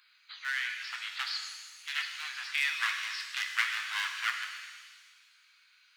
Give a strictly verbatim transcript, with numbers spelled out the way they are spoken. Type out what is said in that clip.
strings, and he just he just moves his hands like he's getting ready to jump it.